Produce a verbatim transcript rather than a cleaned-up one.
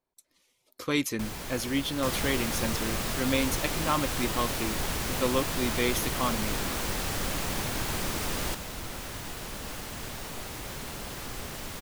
Clayton, as a regional trading center, remains economically healthy with a locally based economy.